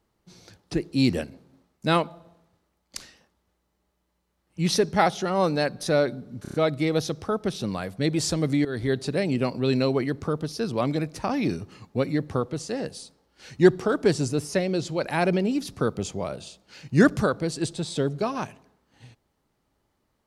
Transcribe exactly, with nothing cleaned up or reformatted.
to Eden. Now, you said, Pastor Allen, that uh, God gave us a purpose in life. Maybe some of you are here today and you don't really know what your purpose is. Well, I'm going to tell you what your purpose is. Your purpose is the same as what Adam and Eve's purpose was. Your purpose is to serve God.